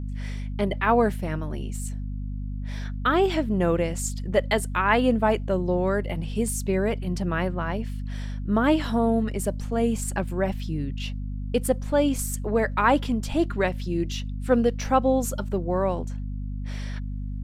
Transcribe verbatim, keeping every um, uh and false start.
and our families. I have noticed that as I invite the Lord and His Spirit into my life, my home is a place of refuge. It's a place where I can take refuge from the troubles of the world.